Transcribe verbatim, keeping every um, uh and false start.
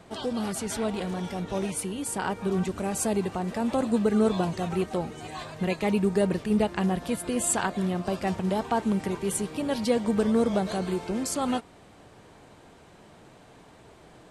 Satu mahasiswa diamankan polisi saat berunjuk rasa di depan kantor Gubernur Bangka Belitung. Mereka diduga bertindak anarkistis saat menyampaikan pendapat mengkritisi kinerja Gubernur Bangka Belitung selama